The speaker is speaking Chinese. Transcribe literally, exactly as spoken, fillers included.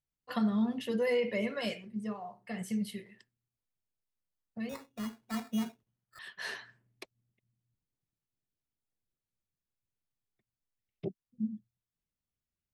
可能只对北美的比较感兴趣。可以，来来来，嗯